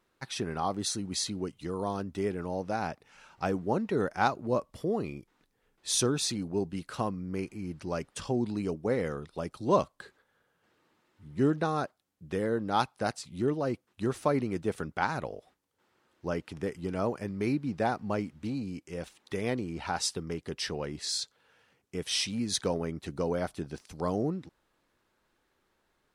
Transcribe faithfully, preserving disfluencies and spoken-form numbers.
action, and obviously we see what Euron did and all that. I wonder at what point Cersei will become made like totally aware, like, look, you're not there, not that's you're like you're fighting a different battle, like that, you know. And maybe that might be if Dany has to make a choice, if she's going to go after the throne